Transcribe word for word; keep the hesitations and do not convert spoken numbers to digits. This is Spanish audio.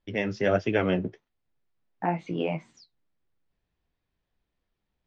inteligencia, básicamente. Así es.